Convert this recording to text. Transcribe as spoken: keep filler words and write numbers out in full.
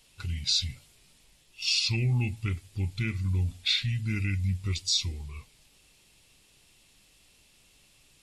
crisi, solo per poterlo uccidere di persona.